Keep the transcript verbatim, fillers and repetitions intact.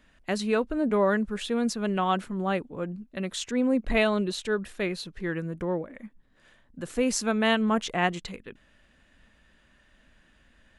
As he opened the door in pursuance of a nod from Lightwood, an extremely pale and disturbed face appeared in the doorway. The face of a man much agitated.